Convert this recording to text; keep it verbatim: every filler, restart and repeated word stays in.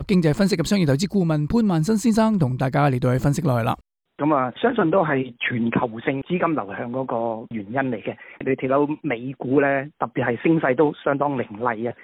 經濟分析及商業投資顧問潘萬新先生同大家嚟到去分析落去啦。咁啊，相信都係全球性資金流向嗰個原因嚟嘅。你睇到美股咧，特別係升勢都相當凌厲啊！